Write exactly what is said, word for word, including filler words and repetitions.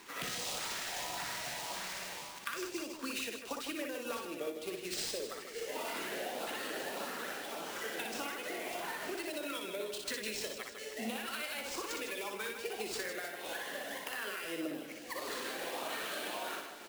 I think we should put him in a longboat till he's sober. I'm sorry? Put him in a longboat till he's sober. No, I, I put him in a longboat till he's sober. Early in the morning.